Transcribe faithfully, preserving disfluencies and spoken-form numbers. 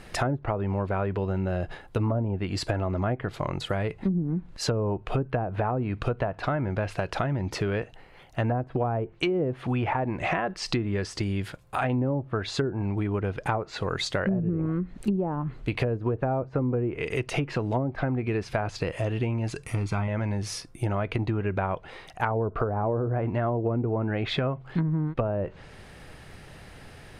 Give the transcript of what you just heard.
time's probably more valuable than the, the money that you spend on the microphones, right? Mm-hmm. So put that value, put that time, invest that time into it. And that's why if we hadn't had Studio Steve, I know for certain we would have outsourced our mm-hmm. editing. Yeah. Because without somebody, it, it takes a long time to get as fast at editing as, as I am. And as, you know, I can do it about hour per hour right now, a one-to-one ratio. Mm-hmm. But